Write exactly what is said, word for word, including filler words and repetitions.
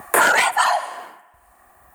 Forever.